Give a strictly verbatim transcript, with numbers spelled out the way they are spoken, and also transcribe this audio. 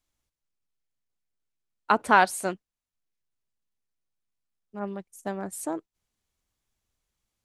Atarsın. Almak istemezsen